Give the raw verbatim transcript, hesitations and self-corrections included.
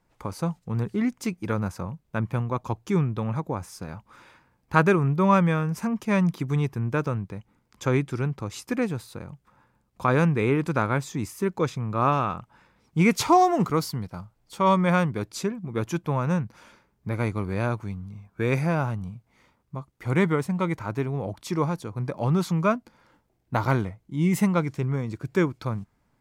싶어서 오늘 일찍 일어나서 남편과 걷기 운동을 하고 왔어요. 다들 운동하면 상쾌한 기분이 든다던데 저희 둘은 더 시들해졌어요. 과연 내일도 나갈 수 있을 것인가? 이게 처음은 그렇습니다. 처음에 한 며칠, 뭐 몇 주 동안은 내가 이걸 왜 하고 있니? 왜 해야 하니? 막 별의별 생각이 다 들고 억지로 하죠. 근데 어느 순간 나갈래. 이 생각이 들면 이제 그때부터는